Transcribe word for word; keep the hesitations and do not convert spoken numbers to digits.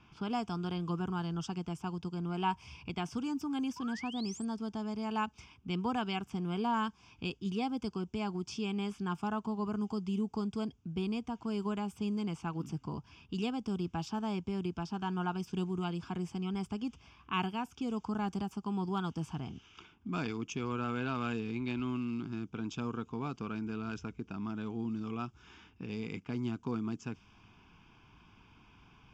zuela eta ondoren gobernuaren osaketa ezagutu genuela, eta zuri entzun genizun esaten izendatu eta berehala denbora behartzen nuela, e, hilabeteko epea gutxienez Nafarroako gobernuko diru kontuen benetako egoera zein den ezagutzeko. Hilabete hori pasada, epe hori pasada, nolabait zure buruari jarri zenion, ez dakit argazki orokorra ateratzeko moduan ote zaren. Bai, gutxi gora bera, bai, egin genuen e, prentsaurreko bat, orain dela ez dakit hamar egun edola, e, ekainako emaitzak